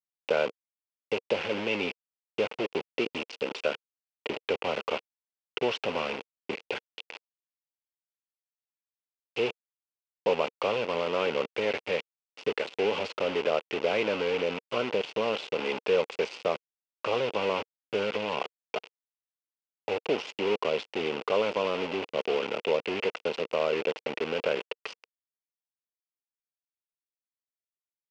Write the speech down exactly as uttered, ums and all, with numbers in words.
että hän meni ja hukutti itsensä, tyttöparka, tuosta vain yhtäkkiä. He ovat Kalevalan Ainon perhe sekä sulhaskandidaatti Väinämöinen Anders Larssonin teoksessa Kalevala för Laatta. Opus julkaistiin Kalevalan juhlavuonna tuhatyhdeksänsataayhdeksänkymmentäyhdeksän.